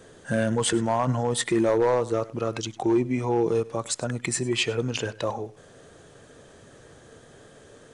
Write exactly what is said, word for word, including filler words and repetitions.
मुसलमान हो, इसके अलावा ज़ात बरादरी कोई भी हो, पाकिस्तान के किसी भी शहर में रहता हो।